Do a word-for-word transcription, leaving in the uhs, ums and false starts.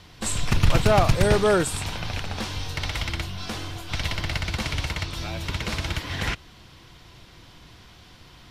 Watch out, air burst.